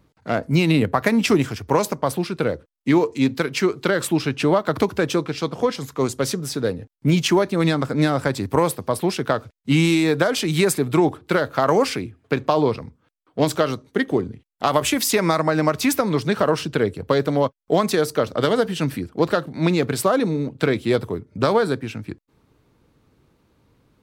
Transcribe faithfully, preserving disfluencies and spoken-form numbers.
Не-не-не, пока ничего не хочу, просто послушай трек. И, и трек слушает чувак, как только ты от человека что-то хочешь, он скажет спасибо, до свидания. Ничего от него не надо, не надо хотеть, просто послушай как. И дальше, если вдруг трек хороший, предположим, он скажет прикольный. А вообще всем нормальным артистам нужны хорошие треки. Поэтому он тебе скажет, а давай запишем фит. Вот как мне прислали треки, я такой, давай запишем фит.